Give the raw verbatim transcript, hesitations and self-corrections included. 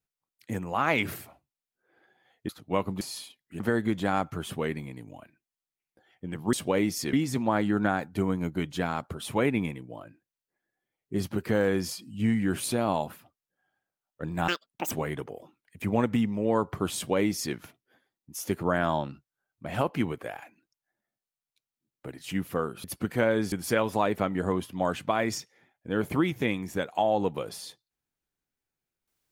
in life is welcome to a very good job persuading anyone. And the persuasive reason why you're not doing a good job persuading anyone is because you yourself are not persuadable. If you want to be more persuasive and stick around, I help you with that. But it's you first. It's because of the Sales Life. I'm your host, Marsh Buice. And there are three things that all of us